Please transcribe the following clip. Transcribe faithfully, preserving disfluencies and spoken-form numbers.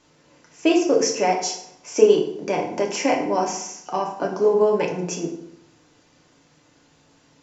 Facebook's Stretch said that the threat was of a global magnitude